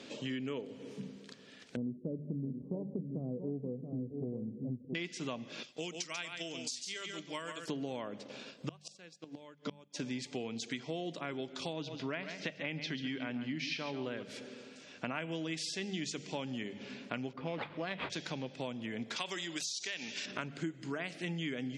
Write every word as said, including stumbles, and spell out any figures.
you know. And he said to me, prophesy over these bones, and say to them, O dry bones, hear the word of the Lord. Thus says the Lord God to these bones, behold, I will cause breath to enter you, and you shall live. And I will lay sinews upon you, and will cause flesh to come upon you, and cover you with skin, and put breath in you, and you